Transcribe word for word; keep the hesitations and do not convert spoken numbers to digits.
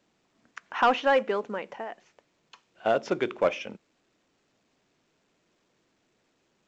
How should I build my test? That's a good question.